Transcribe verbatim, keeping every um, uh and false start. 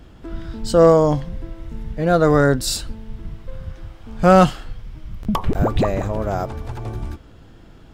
So, in other words, huh? Okay, hold up.